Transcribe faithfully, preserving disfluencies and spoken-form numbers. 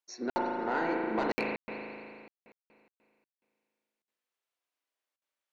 It's not my money.